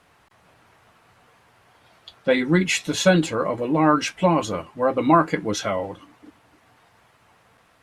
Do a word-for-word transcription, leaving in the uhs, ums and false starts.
They reached the center of a large plaza where the market was held.